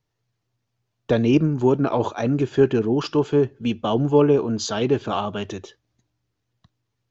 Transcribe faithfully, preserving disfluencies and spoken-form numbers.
Daneben wurden auch eingeführte Rohstoffe wie Baumwolle und Seide verarbeitet.